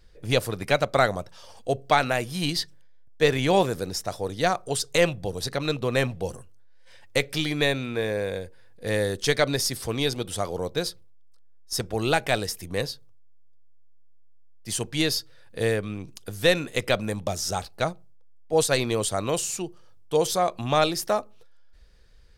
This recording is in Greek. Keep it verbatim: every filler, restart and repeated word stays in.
διαφορετικά τα πράγματα. Ο Παναγής περιόδευε στα χωριά ως έμπορος, έκαμνε τον έμπορο. Έκλεινε ε, ε, και έκαμνε συμφωνίες με τους αγρότες σε πολλά καλές τιμές, τις οποίες ε, δεν έκαμνε μπαζάρκα. Πόσα είναι ο σανός σου, τόσα μάλιστα